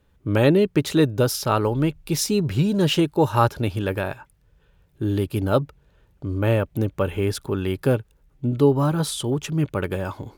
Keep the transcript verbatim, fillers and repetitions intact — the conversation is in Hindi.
मैंने पिछले दस सालों में किसी भी नशे को हाथ नहीं लगाया, लेकिन अब मैं अपने परहेज़ को लेकर दोबारा सोच में पड़ गया हूँ।